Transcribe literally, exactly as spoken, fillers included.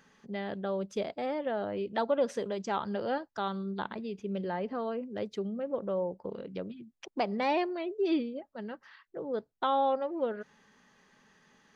đồ trễ rồi đâu có được sự lựa chọn nữa, còn lại gì thì mình lấy thôi, lấy chúng mấy bộ đồ của giống như các bạn nam ấy gì á, mà nó nó vừa to nó vừa